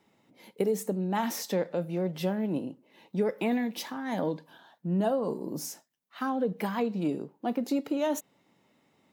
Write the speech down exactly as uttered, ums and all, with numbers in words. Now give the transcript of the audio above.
It is the master of your journey. Your inner child knows how to guide you like a G P S.